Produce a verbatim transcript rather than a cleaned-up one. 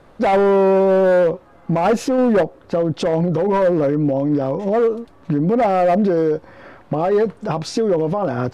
就買燒肉就撞到個女網友。我原本啊諗住買一盒燒肉啊翻嚟啊